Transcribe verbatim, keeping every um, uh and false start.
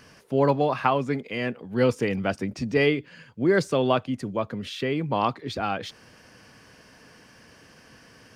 affordable housing and real estate investing. Today, we are so lucky to welcome Shay Mock. Uh,